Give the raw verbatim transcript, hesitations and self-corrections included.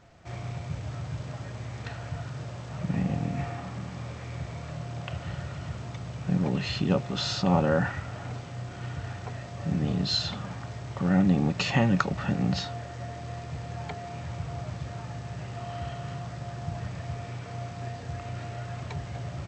Able to heat up the solder in these grounding mechanical pins.